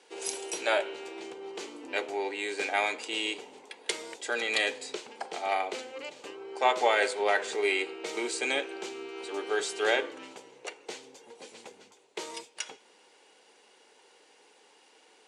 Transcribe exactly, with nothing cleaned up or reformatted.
nut that we'll use an Allen key. Turning it uh, clockwise will actually loosen it as a reverse thread.